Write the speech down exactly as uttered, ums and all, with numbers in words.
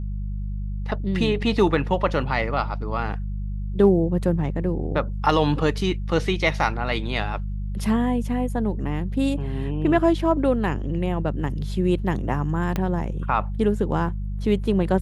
ถ้าอืมพี่พี่ดูเป็นพวกผจญภัยหรือเปล่าครับหรือว่าดูผจญภัยก็ดูแบบอารมณ์เพอร์ที่เพอร์ซี่แจ็คสันอะไรอย่างเงี้ยเหรอครับใช่ใช่สนุกนะพี่อืพี่ไม่ค่อยมชอบดูหนังแนวแบบหนังชีวิตหนังดราม่าเท่าไหร่ครับพี่รู้สึกว่าชีวิตจริงมันก็